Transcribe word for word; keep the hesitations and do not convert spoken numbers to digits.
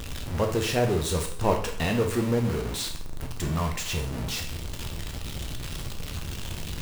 But the shadows of thought and of remembrance do not change.